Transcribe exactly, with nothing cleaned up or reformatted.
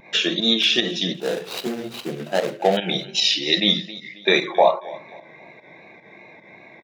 十一世纪的新形态公民协力与对话。